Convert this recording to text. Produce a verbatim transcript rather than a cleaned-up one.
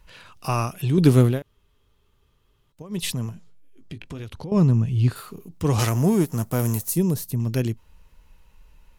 А люди виявляють помічними, підпорядкованими, їх програмують на певні цінності, моделі